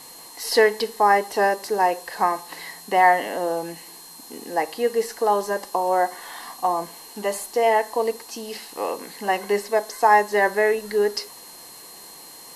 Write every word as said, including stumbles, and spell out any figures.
certified, like uh, they're um, like Yogis Closet or um, Vestiaire Collective, um, like these websites. They are very good.